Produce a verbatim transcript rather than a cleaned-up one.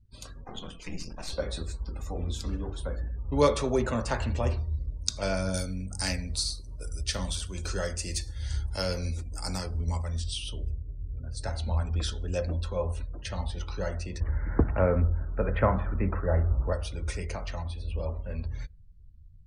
most pleasing aspect of the performance from your perspective? We worked all week on attacking play, um, and the chances we created. Um, I know we might have only sort of, you know, stats might only be sort of eleven or twelve chances created, um, but the chances we did create were absolute clear-cut chances as well. And